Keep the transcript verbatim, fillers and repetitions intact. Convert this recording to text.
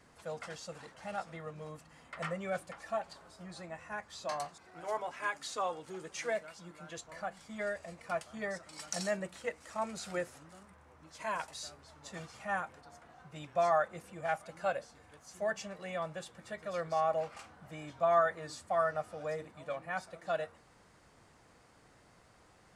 filter so that it cannot be removed, and then you have to cut using a hacksaw. Normal hacksaw will do the trick. You can just cut here and cut here, and then the kit comes with caps to cap the bar if you have to cut it. Fortunately, on this particular model, the bar is far enough away that you don't have to cut it.